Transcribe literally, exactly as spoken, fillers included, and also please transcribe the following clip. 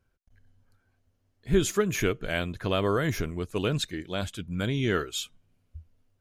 His friendship and collaboration with Velinsky lasted many years.